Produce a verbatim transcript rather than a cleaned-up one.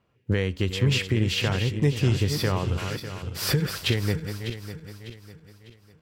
ve geçmiş bir işaret neticesi alır. Sırf cennet